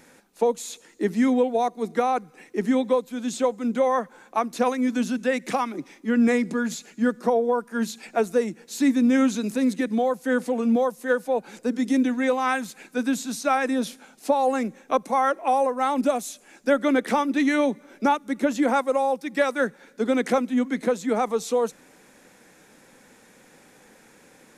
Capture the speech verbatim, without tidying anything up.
Folks, if you will walk with God, if you will go through this open door, I'm telling you there's a day coming. Your neighbors, your co-workers, as they see the news and things get more fearful and more fearful, they begin to realize that this society is falling apart all around us. They're going to come to you, not because you have it all together. They're going to come to you because you have a source.